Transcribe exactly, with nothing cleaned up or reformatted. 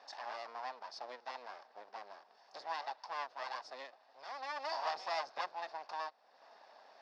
Cara mengapa? So we've done that. We've done that. Just wanted to clarify that. So you, no, no, no. West Side's definitely from Colombia.